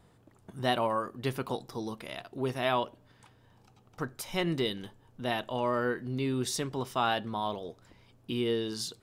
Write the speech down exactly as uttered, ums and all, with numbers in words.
that are difficult to look at without pretending that our new simplified model is